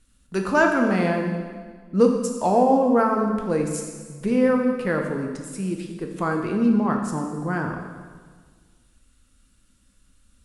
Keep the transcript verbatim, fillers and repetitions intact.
The clever man looked all around the place very carefully to see if he could find any marks on the ground.